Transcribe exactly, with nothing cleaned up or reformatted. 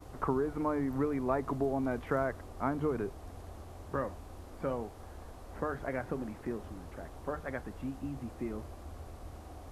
charisma, really likable on that track. I enjoyed it. Bro, so first I got so many feels from the track. First I got the G-Eazy feel.